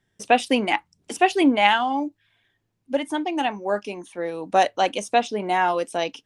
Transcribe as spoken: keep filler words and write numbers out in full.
especially now, especially now, but it's something that I'm working through. But like, especially now, it's like,